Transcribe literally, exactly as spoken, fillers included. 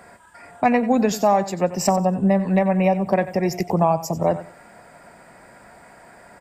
Pa nek bude šta hoće, brate, samo da nema, nema ni jednu karakteristiku na oca, brate.